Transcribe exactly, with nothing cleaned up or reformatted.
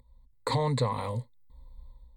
condyle,